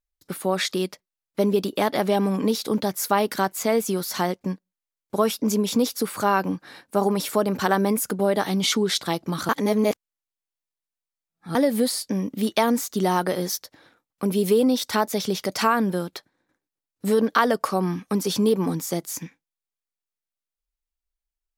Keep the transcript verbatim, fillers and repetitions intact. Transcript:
bevorsteht, wenn wir die Erderwärmung nicht unter zwei Grad Celsius halten, bräuchten Sie mich nicht zu fragen, warum ich vor dem Parlamentsgebäude einen Schulstreik mache. Alle wüssten, wie ernst die Lage ist und wie wenig tatsächlich getan wird, würden alle kommen und sich neben uns setzen.